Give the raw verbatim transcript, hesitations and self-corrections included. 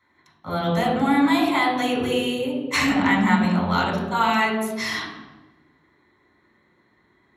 A little bit more in my head lately. I'm having a lot of thoughts.